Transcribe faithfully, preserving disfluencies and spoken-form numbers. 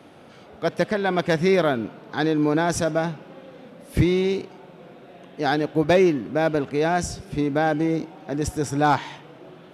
قد تكلم كثيرا عن المناسبة في يعني قبيل باب القياس في باب الاستصلاح.